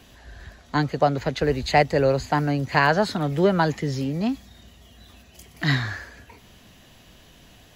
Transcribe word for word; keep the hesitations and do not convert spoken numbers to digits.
Anche quando faccio le ricette loro stanno in casa, sono due maltesini.